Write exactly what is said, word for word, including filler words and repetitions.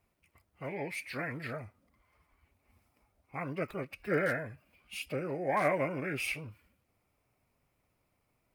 Hello, stranger. I'm the good guy. Stay a while and listen.